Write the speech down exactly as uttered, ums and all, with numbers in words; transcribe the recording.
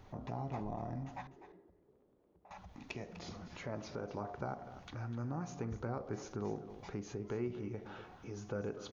a data line gets transferred like that. And the nice thing about this little P C B here is that it's